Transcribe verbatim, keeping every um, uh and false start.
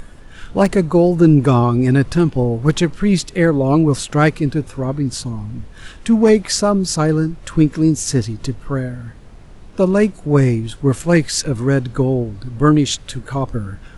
Like a golden gong in a temple, which a priest ere long will strike into throbbing song, to wake some silent, twinkling city to prayer. The lake waves were flakes of red gold, burnished to copper,